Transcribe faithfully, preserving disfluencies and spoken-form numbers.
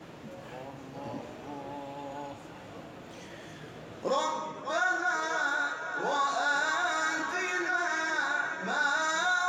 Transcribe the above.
ربنا